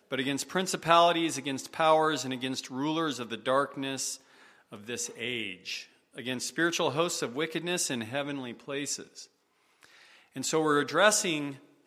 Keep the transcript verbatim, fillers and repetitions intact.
but against principalities, against powers, and against rulers of the darkness of this age, against spiritual hosts of wickedness in heavenly places. And so we're addressing